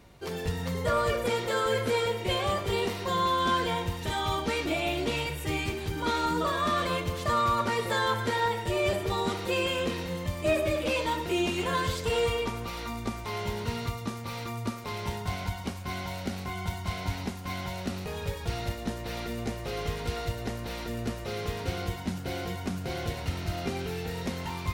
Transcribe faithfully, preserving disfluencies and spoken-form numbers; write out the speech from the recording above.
Дуйте, дуйте в ветре в поле, чтобы мельницы мололи, чтобы завтра из муки испекли нам пирожки.